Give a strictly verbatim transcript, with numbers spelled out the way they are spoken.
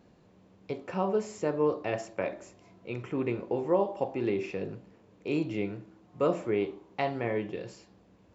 it covers several aspects including overall population ageing birth rate and marriages